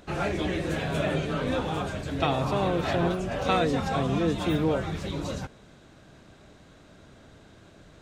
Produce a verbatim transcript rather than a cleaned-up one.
打造生态产业聚落。